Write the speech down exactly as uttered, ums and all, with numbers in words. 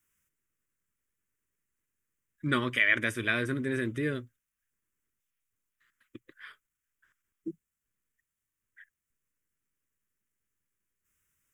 No, que verde azulado, eso no tiene sentido.